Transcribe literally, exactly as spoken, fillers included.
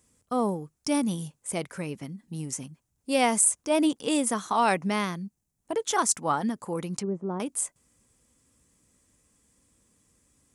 "Oh, Denny," said Craven, musing. "Yes, Denny is a hard man, but a just one according to his lights."